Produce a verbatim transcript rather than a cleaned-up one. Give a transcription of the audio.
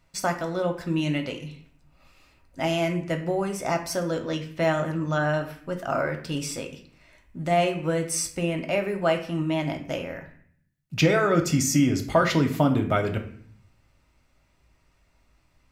It's like a little community. And the boys absolutely fell in love with R O T C. They would spend every waking minute there. J R O T C is partially funded by the